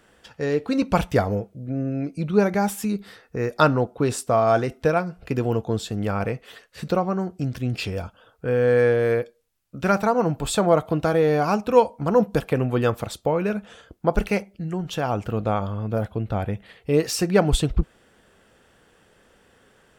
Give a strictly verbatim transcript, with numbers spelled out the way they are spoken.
Eh, quindi partiamo. Mm, I due ragazzi eh, hanno questa lettera che devono consegnare, si trovano in trincea. Eh, della trama non possiamo raccontare altro, ma non perché non vogliamo far spoiler, ma perché non c'è altro da, da raccontare. Eh, seguiamo sempre